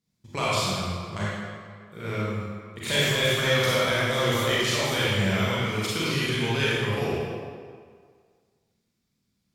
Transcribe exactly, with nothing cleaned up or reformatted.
plaatsnaam. Maar uh, ik geef het even mee dat we eigenlijk wel over ethische afwegingen hebben. Maar dat speelt hier natuurlijk wel degelijk een rol.